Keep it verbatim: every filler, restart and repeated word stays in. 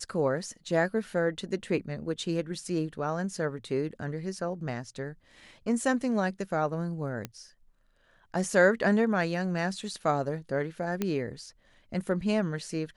course, Jack referred to the treatment which he had received while in servitude under his old master in something like the following words: "I served under my young master's father thirty-five years, and from him received